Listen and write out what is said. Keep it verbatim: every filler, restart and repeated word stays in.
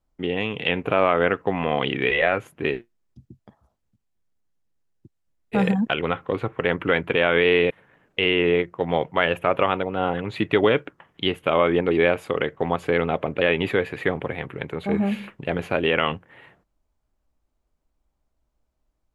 Bien, he entrado a ver como ideas de eh, Ajá, algunas cosas. Por ejemplo, entré a ver eh, como, vaya, estaba trabajando en, una- en un sitio web y estaba viendo ideas sobre cómo hacer una pantalla de inicio de sesión, por ejemplo. Entonces ajá. ya me salieron